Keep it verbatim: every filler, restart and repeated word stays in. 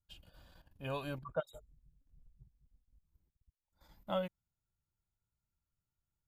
Eu, eu por acaso. Não,